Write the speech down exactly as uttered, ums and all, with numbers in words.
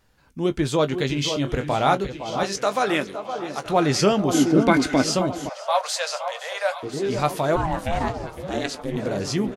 no episódio que a gente tinha preparado, mas está valendo. Atualizamos com participação de Mauro César Pereira e Rafael Oliveira, da E S P N Brasil,